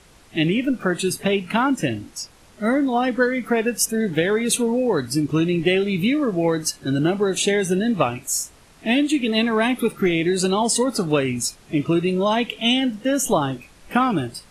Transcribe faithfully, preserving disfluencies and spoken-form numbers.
and even purchase paid content. Earn library credits through various rewards, including daily view rewards and the number of shares and invites. And you can interact with creators in all sorts of ways, including like and dislike, comment,